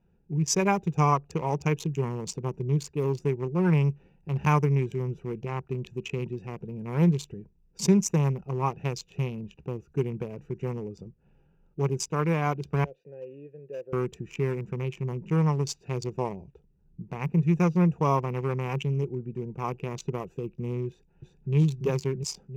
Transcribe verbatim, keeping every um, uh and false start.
We set out to talk to all types of journalists about the new skills they were learning and how their newsrooms were adapting to the changes happening in our industry. Since then, a lot has changed, both good and bad, for journalism. What had started out as perhaps a naive endeavor to share information among journalists has evolved. Back in two thousand twelve, I never imagined that we'd be doing podcasts about fake news, news deserts,